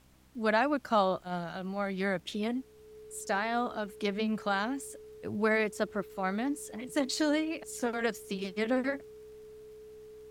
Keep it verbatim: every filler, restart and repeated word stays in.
what I would call a, a more European style of giving class, where it's a performance, essentially, sort of theater